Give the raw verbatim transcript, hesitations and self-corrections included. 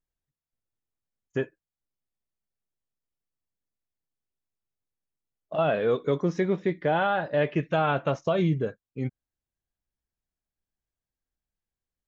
Cê- Olha, eu, eu consigo ficar, é que tá, tá só ida.